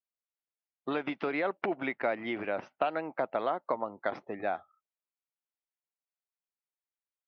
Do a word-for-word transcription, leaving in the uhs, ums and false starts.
L'editorial publica llibres tant en català com en castellà.